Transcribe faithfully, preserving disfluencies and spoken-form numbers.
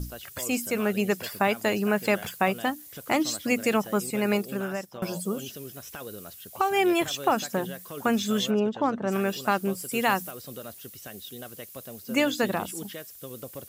preciso ter uma vida perfeita e uma fé perfeita antes de poder ter um relacionamento verdadeiro com Jesus? Qual é a minha resposta quando Jesus me encontra no meu estado de necessidade? Deus da graça.